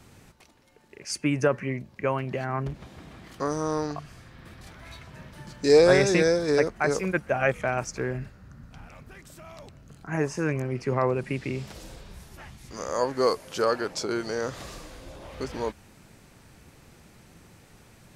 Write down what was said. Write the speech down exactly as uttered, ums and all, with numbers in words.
speeds up your going down. Um. Yeah, like I seem, yeah, yeah. Like yeah. I seem to die faster. I don't think so. Right, this isn't gonna be too hard with a P P. No, I've got Jugger too now with my.